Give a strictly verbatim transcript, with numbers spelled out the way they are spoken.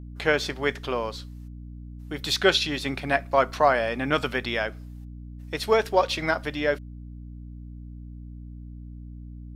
Cursive with clause. We've discussed using connect by prior in another video. It's worth watching that video.